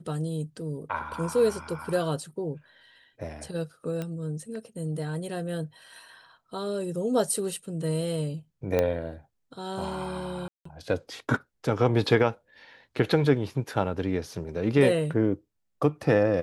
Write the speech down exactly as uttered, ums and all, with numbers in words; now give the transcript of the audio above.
많이 또 방송에서 또 아, 그래가지고 네. 제가 그걸 한번 생각해냈는데 아니라면 아 이거 너무 맞히고 싶은데 네. 아 아, 진짜 극, 자, 그러면 제가 결정적인 힌트 하나 드리겠습니다. 이게 네. 그 겉에